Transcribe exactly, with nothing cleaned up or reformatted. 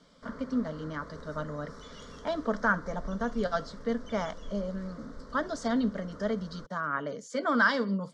marketing allineato ai tuoi valori. È importante la puntata di oggi perché ehm, quando sei un imprenditore digitale, se non hai un